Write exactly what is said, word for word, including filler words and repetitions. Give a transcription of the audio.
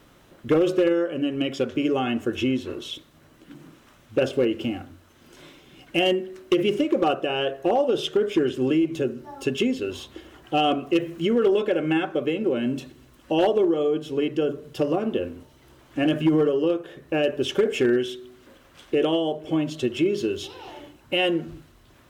goes there and then makes a beeline for Jesus. Best way he can. And if you think about that, all the scriptures lead to, to Jesus. Um, if you were to look at a map of England, all the roads lead to, to London. And if you were to look at the scriptures, it all points to Jesus. And